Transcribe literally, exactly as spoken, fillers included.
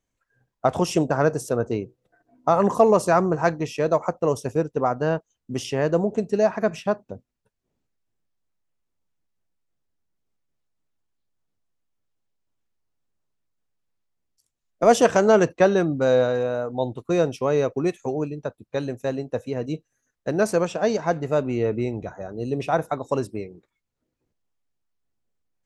هتخش امتحانات السنتين. هنخلص يا عم الحاج الشهاده، وحتى لو سافرت بعدها بالشهاده ممكن تلاقي حاجه بشهادتك. يا باشا خلينا نتكلم ب- منطقيا شويه. كليه حقوق اللي انت بتتكلم فيها، اللي انت فيها دي، الناس يا باشا اي حد فيها بي- بينجح، يعني اللي مش عارف حاجه خالص بينجح.